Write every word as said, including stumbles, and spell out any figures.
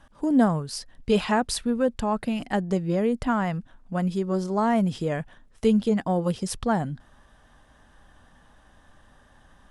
Who knows, perhaps we were talking at the very time when he was lying here thinking over his plan.